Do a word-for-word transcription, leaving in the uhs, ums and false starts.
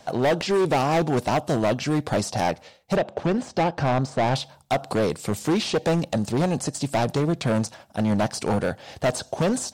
Luxury vibe without the luxury price tag. Hit up quince.com slash upgrade for free shipping and three sixty-five day returns on your next order. That's quince